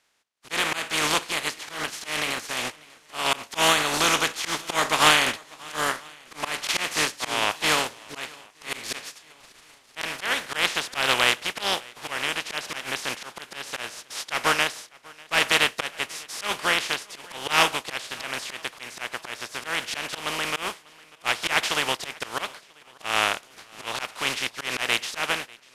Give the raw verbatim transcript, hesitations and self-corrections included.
Then it might be looking at his tournament standing and saying, oh, I'm falling a little bit too far behind for my chances to feel like they exist. And very gracious, by the way, people who are new to chess might misinterpret this as stubbornness by Vidit, but it's so gracious to allow Gukesh to demonstrate the queen sacrifice. It's a very gentlemanly move. Uh, he actually will take the rook. Uh, we'll have queen g three and knight h seven.